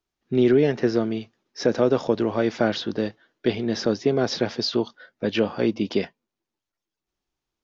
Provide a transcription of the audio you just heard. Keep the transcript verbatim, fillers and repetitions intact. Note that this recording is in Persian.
نیروی انتظامی، ستاد خودروهای فرسوده، بهینه‌سازی مصرف سوخت و جاهای دیگه